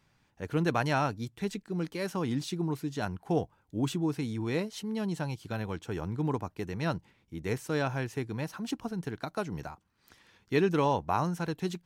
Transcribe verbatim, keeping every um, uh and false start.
그런데 만약 이 퇴직금을 깨서 일시금으로 쓰지 않고 오십오 세 이후에 십 년 이상의 기간에 걸쳐 연금으로 받게 되면 이 냈어야 할 세금의 삼십 퍼센트를 깎아줍니다. 예를 들어 마흔 살에 퇴직